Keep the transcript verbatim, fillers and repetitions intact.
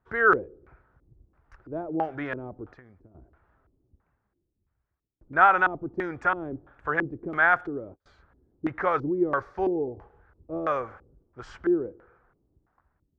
Spirit, that won't be an opportune time. Not an opportune time for Him to come after us because we are full of the Spirit.